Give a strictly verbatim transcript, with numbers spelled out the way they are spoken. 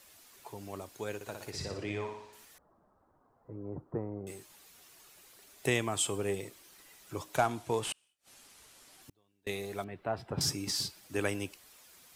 como la puerta que se abrió en este tema sobre los campos donde la metástasis de la iniquidad